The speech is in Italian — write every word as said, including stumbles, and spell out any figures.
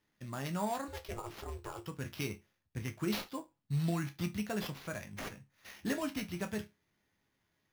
ma enorme che va affrontato. Perché? Perché questo moltiplica le sofferenze. Le moltiplica per